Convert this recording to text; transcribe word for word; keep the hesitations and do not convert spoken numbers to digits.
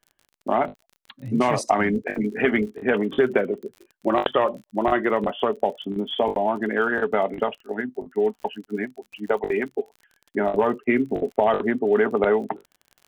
right? Not, I mean, and having having said that, if, when I start, when I get on my soapbox in the Southern Oregon area about industrial hemp or George Washington hemp or G W hemp or, you know, rope hemp or fiber hemp or whatever, they all,